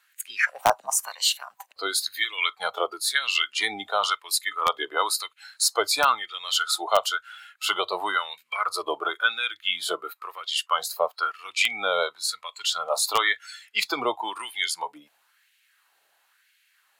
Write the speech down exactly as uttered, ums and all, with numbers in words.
w ich atmosferę świąt. To jest wieloletnia tradycja, że dziennikarze Polskiego Radia Białystok specjalnie dla naszych słuchaczy przygotowują bardzo dobrej energii, żeby wprowadzić Państwa w te rodzinne, sympatyczne nastroje i w tym roku również z mobilności.